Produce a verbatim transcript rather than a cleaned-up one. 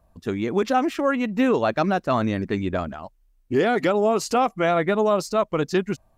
to you, which I'm sure you do. Like, I'm not telling you anything you don't know. Yeah, I got a lot of stuff, man. I got a lot of stuff, but it's interesting.